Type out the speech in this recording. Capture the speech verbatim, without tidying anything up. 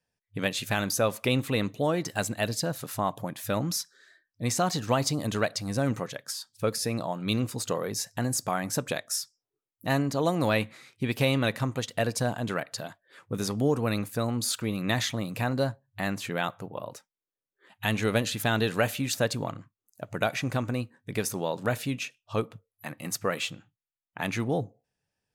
He eventually found himself gainfully employed as an editor for Farpoint Films, and he started writing and directing his own projects, focusing on meaningful stories and inspiring subjects. And along the way, he became an accomplished editor and director, with his award-winning films screening nationally in Canada and throughout the world. Andrew eventually founded Refuge thirty-one, a production company that gives the world refuge, hope, and inspiration. Andrew Wall.